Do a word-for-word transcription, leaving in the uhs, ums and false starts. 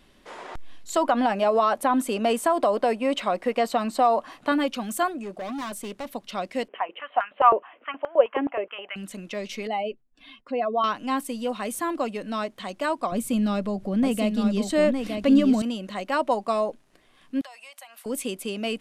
蘇錦樑又話：暫時未收到對於裁決嘅上訴，但係重申，如果亞視不服裁決提出上訴，政府會根據既定程序處理。佢又話：亞視要喺三個月內提交改善內部管理嘅建議書，並要每年提交報告。咁對於政府遲遲未